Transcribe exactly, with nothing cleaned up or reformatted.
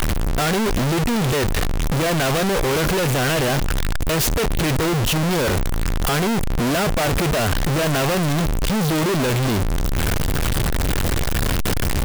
आणि little death या नावाने ओळखल्या जाणाऱ्या एस्पेक्ट्रिटो ज्युनियर आणि ला पार्किटा या नावांनी ही जोडी लढली.